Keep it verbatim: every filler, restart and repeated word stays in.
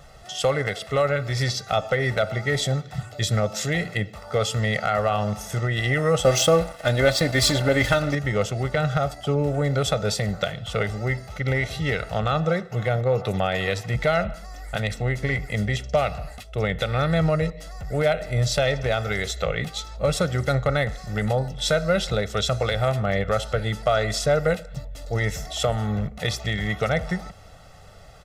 Solid Explorer, this is a paid application, it's not free, it cost me around three euros or so, and you can see this is very handy because we can have two windows at the same time. So if we click here on Android, we can go to my S D card, and if we click in this part to internal memory, we are inside the Android storage. Also, you can connect remote servers, like for example I have my Raspberry Pi server with some H D D connected.